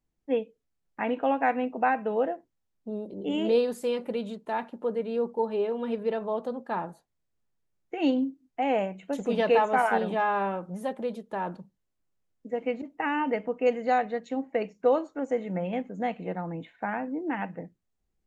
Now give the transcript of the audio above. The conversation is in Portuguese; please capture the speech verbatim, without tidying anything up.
Aí me colocava na incubadora e... Meio sem acreditar que poderia ocorrer uma reviravolta no caso. Sim, é, tipo, tipo assim, já estava assim, já desacreditado. Desacreditada, é porque eles já, já tinham feito todos os procedimentos, né, que geralmente fazem, nada.